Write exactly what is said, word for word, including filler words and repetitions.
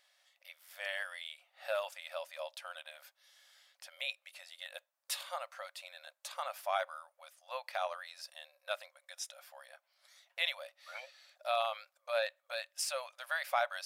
a very healthy, healthy alternative to meat because you get a ton of protein and a ton of fiber with low calories and nothing but good stuff for you. Anyway, right. um, but but so they're very fibrous.